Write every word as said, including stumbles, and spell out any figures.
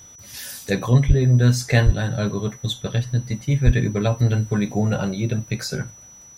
Der grundlegende Scanline-Algorithmus berechnet die Tiefe der überlappenden Polygone an jedem Pixel.